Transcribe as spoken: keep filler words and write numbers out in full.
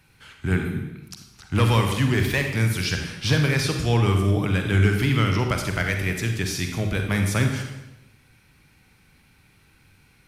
le l'overview effect, là, j'aimerais ça pouvoir le, voir, le, le, le vivre un jour parce que paraîtrait-il que c'est complètement insane.